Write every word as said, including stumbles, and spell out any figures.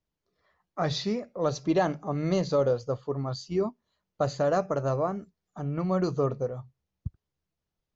Així, l'aspirant amb més hores de formació passarà per davant en número d'ordre.